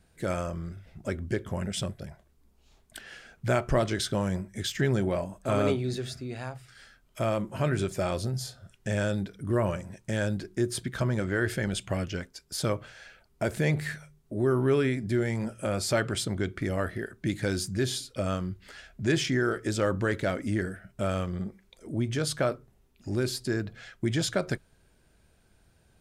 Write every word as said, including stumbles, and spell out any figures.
um, like Bitcoin or something. That project's going extremely well. How many uh, users do you have? Um, hundreds of thousands and growing. And it's becoming a very famous project. So I think we're really doing uh, Cypress some good P R here, because this um, this year is our breakout year. Um, we just got listed. We just got the